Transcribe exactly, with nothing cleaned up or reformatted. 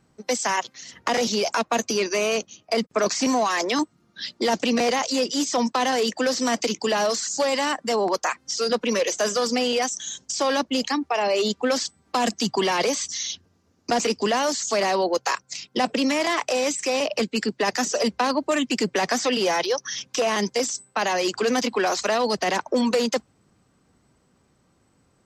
empezar a regir a partir de el próximo año. La primera, y, y son para vehículos matriculados fuera de Bogotá. Eso es lo primero. Estas dos medidas solo aplican para vehículos particulares matriculados fuera de Bogotá. La primera es que el pico y placa, el pago por el pico y placa solidario, que antes para vehículos matriculados fuera de Bogotá era un veinte